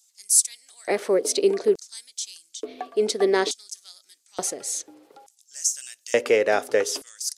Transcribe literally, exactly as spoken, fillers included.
and strengthen our efforts to include climate change into the national development process. Less than a decade after its first